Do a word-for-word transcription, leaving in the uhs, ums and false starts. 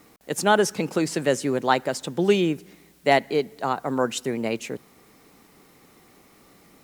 It's not as conclusive as you would like us to believe that it uh, emerged through nature.